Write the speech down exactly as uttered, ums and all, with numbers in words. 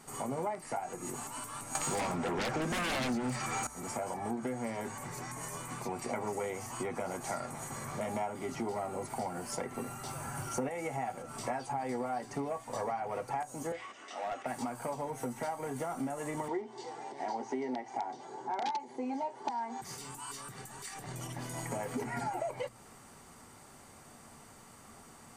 on the right side of you. Going directly behind you, and just have them move their head to whichever way you're going to turn. And that'll get you around those corners safely. So there you have it. That's how you ride two up or ride with a passenger. I want to thank my co-host of Traveler's Jump, Melody Marie, and we'll see you next time. All right, see you next time. Bye.